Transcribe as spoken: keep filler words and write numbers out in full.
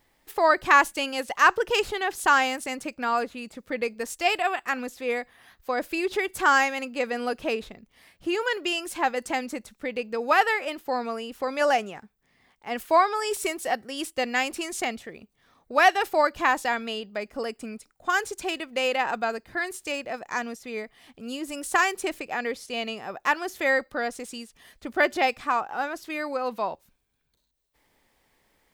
Forecasting is the application of science and technology to predict the state of an atmosphere for a future time in a given location. Human beings have attempted to predict the weather informally for millennia, and formally since at least the nineteenth century. Weather forecasts are made by collecting quantitative data about the current state of the atmosphere and using scientific understanding of atmospheric processes to project how the atmosphere will evolve.